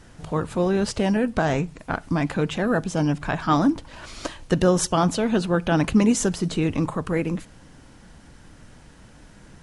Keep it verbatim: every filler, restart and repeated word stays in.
portfolio standard by uh, my co-chair, Representative Kai Holland. The bill's sponsor has worked on a committee substitute incorporating